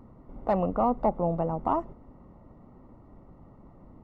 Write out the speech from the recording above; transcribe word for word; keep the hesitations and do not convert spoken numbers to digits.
แต่มึงก็ตกลงไปแล้วปะ